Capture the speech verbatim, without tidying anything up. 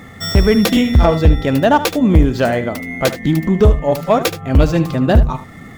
Seventy thousand के अंदर आपको मिल जाएगा। But due to the offer Amazon के अंदर आप